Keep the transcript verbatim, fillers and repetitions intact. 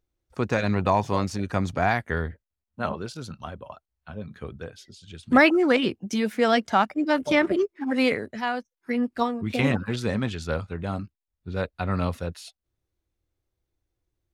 put that in Rodolfo and see if it comes back, or no, this isn't my bot. I didn't code this. This is just me. Right. Wait, do you feel like talking about camping? How do you, how is screen going? We can. There's the images though. They're done. Is that, I don't know if that's